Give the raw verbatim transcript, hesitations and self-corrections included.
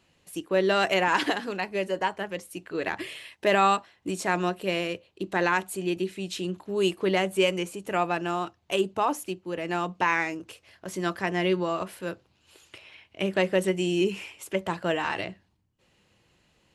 Sì, quello era una cosa data per sicura, però diciamo che i palazzi, gli edifici in cui quelle aziende si trovano e i posti pure, no? Bank o se no Canary Wharf, è qualcosa di spettacolare.